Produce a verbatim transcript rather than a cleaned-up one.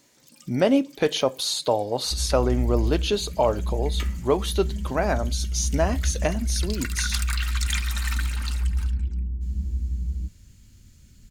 Many pitch-up stalls selling religious articles, roasted grams, snacks and sweets.